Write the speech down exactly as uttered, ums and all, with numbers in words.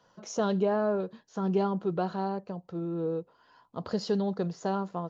C'est un gars, euh, c'est un gars un peu baraque, un peu euh, impressionnant comme ça. Enfin,